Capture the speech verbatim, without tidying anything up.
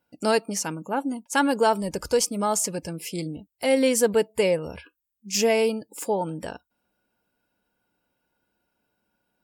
Но это не самое главное. Самое главное — это кто снимался в этом фильме. Элизабет Тейлор, Джейн Фонда.